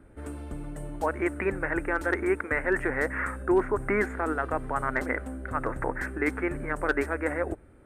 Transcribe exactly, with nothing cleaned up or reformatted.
और ये तीन महल के अंदर एक महल जो है दो सौ तीस साल लगा बनाने में। हाँ दोस्तों, लेकिन यहाँ पर देखा गया है